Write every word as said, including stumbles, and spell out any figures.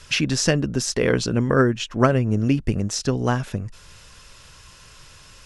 She descended the stairs and emerged, running and leaping and still laughing.